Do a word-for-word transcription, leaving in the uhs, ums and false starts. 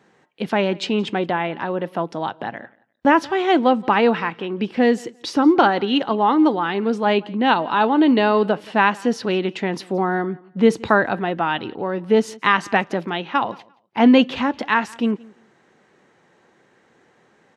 if I had changed my diet, I would have felt a lot better. That's why I love biohacking, because somebody along the line was like, no, I want to know the fastest way to transform this part of my body or this aspect of my health. And they kept asking